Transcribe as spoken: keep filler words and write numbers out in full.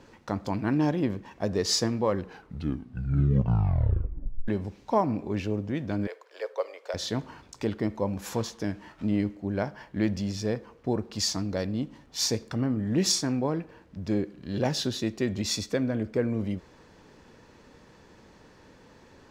Quand on en arrive à des symboles de comme aujourd'hui dans les, les communications, quelqu'un comme Faustin Nyekula le disait pour Kisangani, c'est quand même le symbole de la société, du système dans lequel nous vivons.